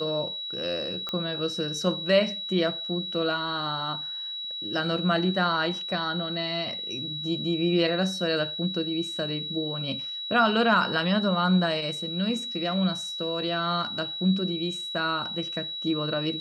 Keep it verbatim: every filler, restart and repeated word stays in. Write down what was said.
eh, come posso- sovverti appunto la, la normalità, il canone di, di vivere la storia dal punto di vista dei buoni. Però allora la mia domanda è se noi scriviamo una storia dal punto di vista del cattivo, tra virgolette,